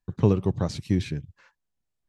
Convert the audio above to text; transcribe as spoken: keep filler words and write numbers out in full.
or political prosecution.